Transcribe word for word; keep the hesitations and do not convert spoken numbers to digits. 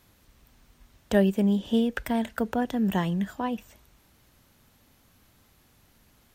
Doeddwn i heb gael gwybod am rain chwaith.